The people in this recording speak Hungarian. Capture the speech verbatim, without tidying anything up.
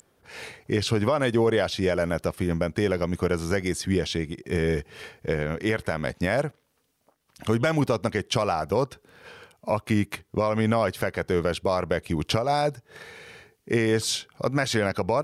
És hogy van egy óriási jelenet a filmben, tényleg, amikor ez az egész hülyeség ö, ö, értelmet nyer, hogy bemutatnak egy családot, akik valami nagy feketőves barbecue család, és ott mesélnek a